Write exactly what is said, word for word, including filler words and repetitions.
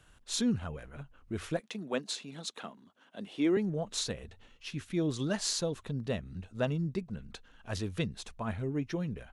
Soon, however, reflecting whence he has come, and hearing what's said, she feels less self-condemned than indignant, as evinced by her rejoinder.